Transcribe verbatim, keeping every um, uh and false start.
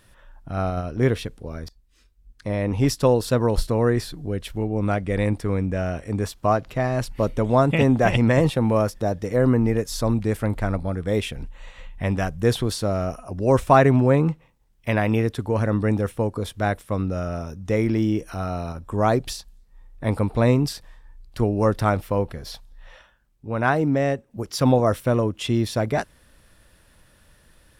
uh, leadership-wise. And he's told several stories, which we will not get into in the in this podcast. But the one thing that he mentioned was that the airmen needed some different kind of motivation, and that this was a, a war-fighting wing, and I needed to go ahead and bring their focus back from the daily uh, gripes and complaints to a wartime focus. When I met with some of our fellow chiefs, I got